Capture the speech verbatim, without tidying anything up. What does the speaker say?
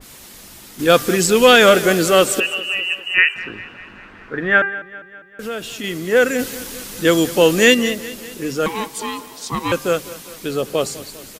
Я призываю организацию принять надлежащие меры для выполнения резолюции Совета Безопасности.